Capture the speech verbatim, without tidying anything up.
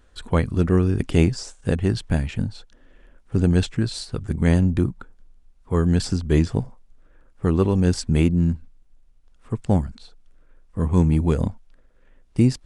It's quite literally the case that his passions for the mistress of the Grand Duke, for Missus Basil, for little Miss Maiden, for Florence, for whom he will, these